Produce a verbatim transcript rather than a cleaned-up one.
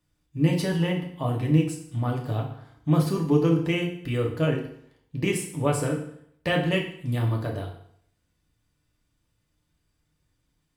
Natureland organics ᱢᱟᱞᱠᱟ ᱢᱟᱥᱩᱨ ᱵᱚᱫᱚᱞ ᱛᱮ ᱯᱤᱭᱳᱨᱠᱟᱞᱴ ᱰᱤᱥᱣᱟᱥᱟᱨ tablet ᱧᱟᱢᱟᱠᱟᱫᱟ